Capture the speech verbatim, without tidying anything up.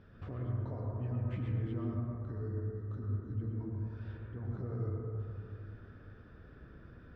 pour encore bien plus besoin que, que, que de mots. Donc, euh,